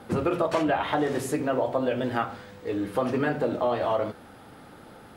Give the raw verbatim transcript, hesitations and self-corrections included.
اذا قدرت اطلع احلل السيجنال واطلع منها الفاندمنتال اي ار ام